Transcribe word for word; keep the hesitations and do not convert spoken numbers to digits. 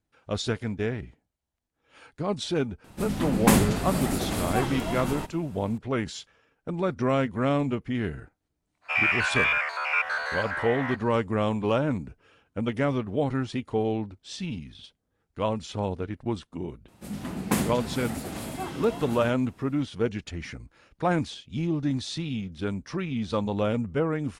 A second day. God said, "Let the water under the sky be gathered to one place, and let dry ground appear." It was so. God called the dry ground land, and the gathered waters he called seas. God saw that it was good. God said, "Let the land produce vegetation, plants yielding seeds, and trees on the land bearing